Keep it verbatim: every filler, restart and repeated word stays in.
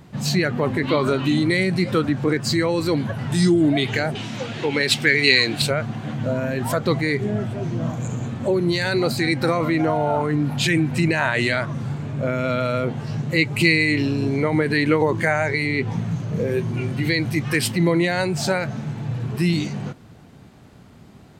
sia qualcosa di inedito, di prezioso, di unica come esperienza. Eh, il fatto che ogni anno si ritrovino in centinaia eh, e che il nome dei loro cari eh, diventi testimonianza di